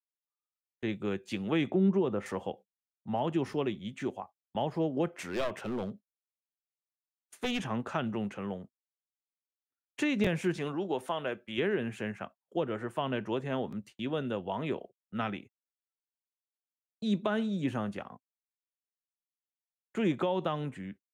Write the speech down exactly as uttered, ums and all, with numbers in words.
这个警卫工作的时候，毛就说了一句话，毛说我只要陈龙，非常看重陈龙。这件事情如果放在别人身上，或者是放在昨天我们提问的网友那里，一般意义上讲，最高当局